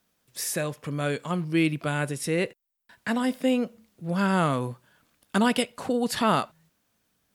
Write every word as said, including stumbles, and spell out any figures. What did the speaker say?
self-promote. I'm really bad at it. And I think, wow. And I get caught up